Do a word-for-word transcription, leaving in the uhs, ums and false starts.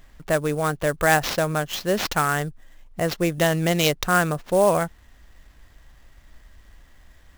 that we want their brass so much this time, as we've done many a time afore.